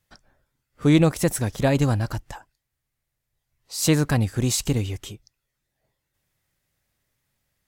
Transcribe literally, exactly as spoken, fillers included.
冬の季節が嫌いではなかった。静かに降りしきる雪。